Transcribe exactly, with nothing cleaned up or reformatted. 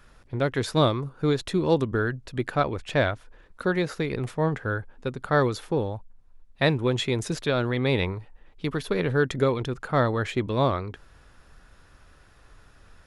and Doctor Slum, who was too old a bird to be caught with chaff, courteously informed her that the car was full, and when she insisted on remaining, he persuaded her to go into the car where she belonged.